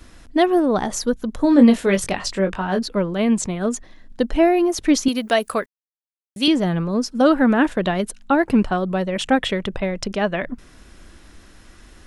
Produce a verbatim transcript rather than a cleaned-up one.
Nevertheless, with the pulmoniferous gastropods, or land snails, the pairing is preceded by courtship. These animals, though hermaphrodites, are compelled by their structure to pair together.